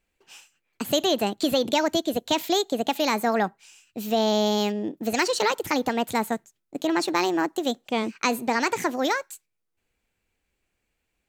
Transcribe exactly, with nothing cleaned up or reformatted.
עשיתי את זה, כי זה יתגר אותי, כי זה כיף לי, כי זה כיף לי לעזור לו. ו... וזה משהו שלא הייתי צריכה להתאמץ לעשות. זה כאילו משהו בא לי מאוד טבעי. כן. אז ברמת החברויות,